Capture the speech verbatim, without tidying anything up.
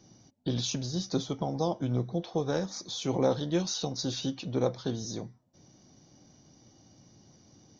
Il subsiste cependant une controverse sur la rigueur scientifique de la prévision.